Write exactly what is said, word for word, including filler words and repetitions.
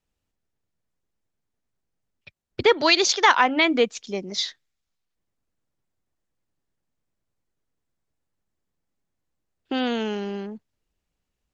Bir de bu ilişkide annen de etkilenir. Hmm.